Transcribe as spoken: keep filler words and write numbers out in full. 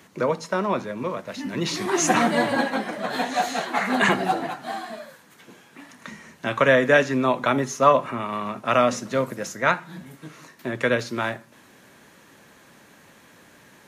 で落ちたのを全部私のにしました。これはユダヤ人の過密さを表すジョークですが、兄弟姉妹、